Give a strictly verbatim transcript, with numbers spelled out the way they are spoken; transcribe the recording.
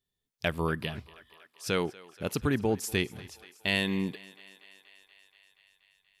ever again. So that's a pretty bold statement. And